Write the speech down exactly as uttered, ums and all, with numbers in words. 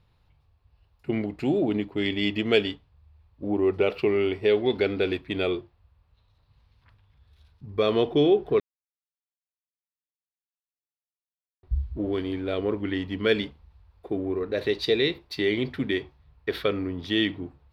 Tumbatu woni koye leydi Mali wuro dartol hewgo gandal e pinal. Bamako ko woni lamorgo leydi Mali ko wuro ɗate cele teŋtude e fannu jeygu.